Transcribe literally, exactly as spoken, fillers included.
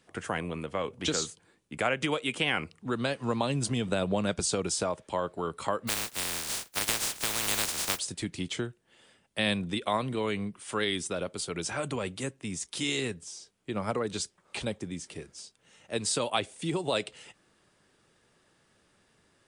to try and win the vote because Just, you got to do what you can. Rem- reminds me of that one episode of South Park where Cartman is, I guess, filling in as a substitute teacher. And the ongoing phrase that episode is, how do I get these kids? You know, how do I just connect to these kids? And so I feel like